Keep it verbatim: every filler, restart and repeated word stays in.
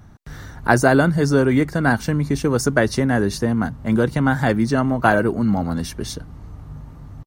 از الان هزار و یک تا نقشه میکشه واسه بچه نداشته من، انگار که من هویجم و قرار اون مامانش بشه.